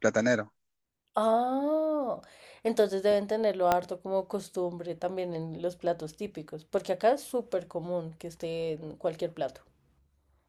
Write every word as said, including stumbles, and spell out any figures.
platanero. Ah, entonces deben tenerlo harto como costumbre también en los platos típicos, porque acá es súper común que esté en cualquier plato.